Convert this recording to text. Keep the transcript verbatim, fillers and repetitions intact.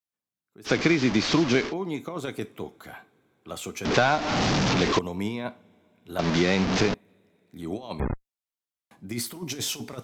Questa crisi distrugge ogni cosa che tocca. La società, l'economia, l'ambiente, gli uomini. Distrugge soprattutto